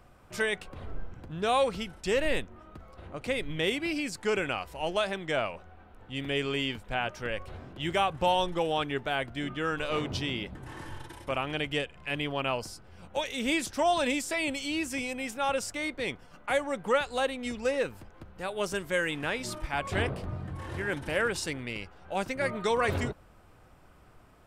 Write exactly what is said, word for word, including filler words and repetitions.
Trick. No, he didn't. Okay, maybe he's good enough. I'll let him go. You may leave, Patrick. You got Bongo on your back, dude. You're an O G. But I'm gonna get anyone else. Oh, he's trolling. He's saying easy and he's not escaping. I regret letting you live. That wasn't very nice, Patrick. You're embarrassing me. Oh, I think I can go right through.